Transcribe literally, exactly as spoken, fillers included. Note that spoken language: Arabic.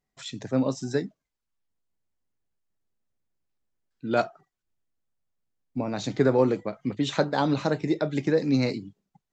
انت فاهم قصدي ازاي؟ لا، ما انا عشان كده بقول لك بقى مفيش حد عامل الحركه دي قبل كده نهائي.